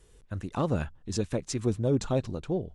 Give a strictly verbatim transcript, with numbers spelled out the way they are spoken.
and the other is effective with no title at all.